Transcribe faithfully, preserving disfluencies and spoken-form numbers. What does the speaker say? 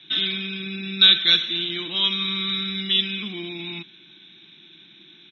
إن كثيرا منهم